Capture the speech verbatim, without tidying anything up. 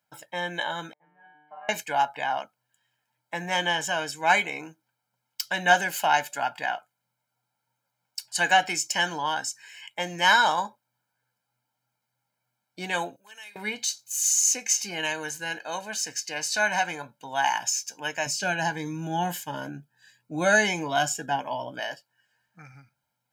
and um, five dropped out. And then as I was writing, another five dropped out. So I got these ten laws. And now, you know, when I reached sixty and I was then over sixty, I started having a blast. Like I started having more fun, worrying less about all of it. Mm-hmm.